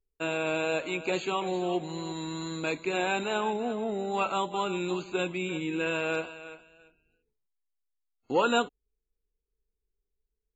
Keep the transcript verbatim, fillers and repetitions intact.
أولئك شر مكانا وأضل سبيلا. ولقد